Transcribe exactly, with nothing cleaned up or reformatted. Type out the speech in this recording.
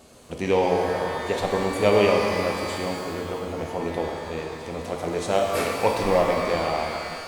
El partido ya se ha pronunciado y ha tomado una decisión que yo creo que es la mejor de todas, eh, que nuestra alcaldesa eh, opte nuevamente a,